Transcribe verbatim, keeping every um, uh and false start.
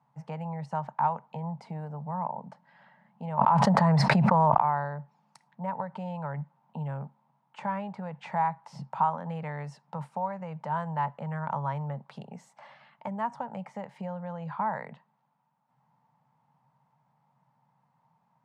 getting yourself out into the world. You know, oftentimes people are networking or, you know, trying to attract pollinators before they've done that inner alignment piece. And that's what makes it feel really hard.